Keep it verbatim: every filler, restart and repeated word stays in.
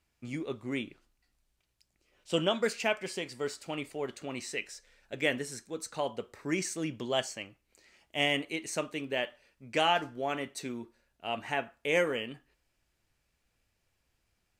you agree. So Numbers chapter six, verse twenty-four to twenty-six. Again, this is what's called the priestly blessing. And it's something that God wanted to um, have Aaron